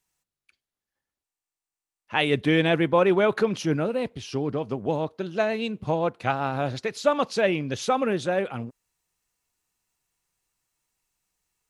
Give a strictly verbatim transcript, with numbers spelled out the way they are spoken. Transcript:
How you doing, everybody? Welcome to another episode of the Walk the Line podcast. It's summertime. The summer is out and